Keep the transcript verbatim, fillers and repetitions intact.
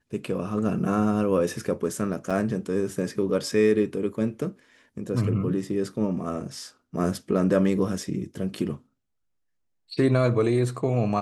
de que vas a ganar, o a veces que apuestan la cancha, entonces tienes que jugar serio y todo el cuento, mientras que el Ujú. policía es como más, más plan de amigos así, tranquilo. Sí, no, el boli es como